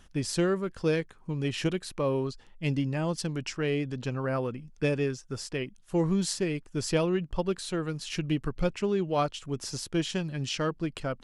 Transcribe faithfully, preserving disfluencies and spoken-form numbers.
They serve a clique whom they should expose and denounce and betray the generality, that is, the state, for whose sake the salaried public servants should be perpetually watched with suspicion and sharply kept